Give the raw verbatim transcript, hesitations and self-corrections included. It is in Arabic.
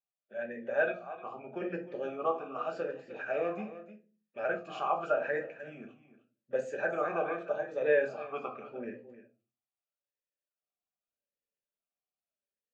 يعني انت عارف، رغم كل التغيرات اللي حصلت في الحياة دي، ما عرفتش احافظ على حاجات كتير. بس الحاجة الوحيدة اللي عرفت احافظ عليها هي صاحبتك يا اخويا.